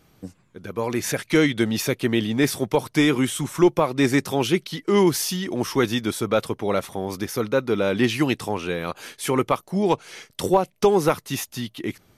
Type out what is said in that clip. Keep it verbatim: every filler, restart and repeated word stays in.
D'abord, les cercueils de Missak et Méliné seront portés rue Soufflot par des étrangers qui, eux aussi, ont choisi de se battre pour la France, des soldats de la Légion étrangère. Sur le parcours, trois temps artistiques